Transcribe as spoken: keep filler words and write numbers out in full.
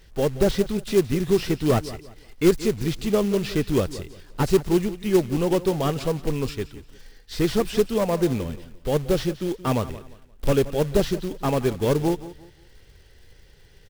পদ্মা সেতুর চেয়ে দীর্ঘ সেতু আছে, এর চেয়ে দৃষ্টিনন্দন সেতু আছে, আছে প্রযুক্তি ও গুণগত মানসম্পন্ন সেতু। সেসব সেতু আমাদের নয়, পদ্মা সেতু আমাদের। ফলে পদ্মা সেতু আমাদের গর্ব।